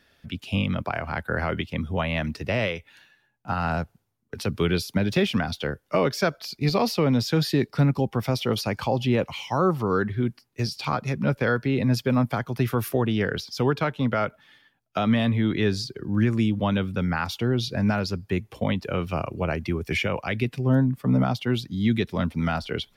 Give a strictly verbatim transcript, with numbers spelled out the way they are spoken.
became a biohacker, how I became who I am today. Uh, it's a Buddhist meditation master. Oh, except he's also an associate clinical professor of psychology at Harvard who has taught hypnotherapy and has been on faculty for forty years. So we're talking about a man who is really one of the masters. And that is a big point of uh, what I do with the show. I get to learn from the masters. You get to learn from the masters.